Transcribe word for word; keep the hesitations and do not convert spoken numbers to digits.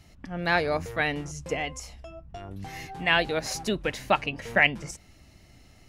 And now your friend's dead. Now your stupid fucking friend is